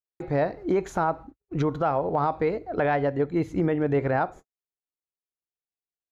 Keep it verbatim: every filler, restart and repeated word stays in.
है एक साथ जुटता हो वहाँ पे लगाया जाता है, जो कि इस इमेज में देख रहे हैं आप।